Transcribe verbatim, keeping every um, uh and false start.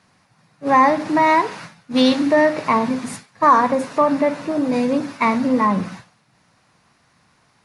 Waldman, Weinberg and Scar responded to Levin and Live.